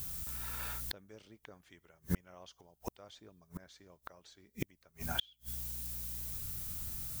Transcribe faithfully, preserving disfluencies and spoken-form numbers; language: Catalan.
També és rica en fibra, minerals com el potassi, el magnesi, el calci i vitamines.